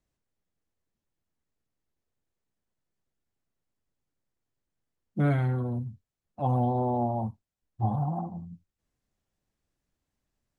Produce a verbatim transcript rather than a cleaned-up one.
ええ、ああ、ああ、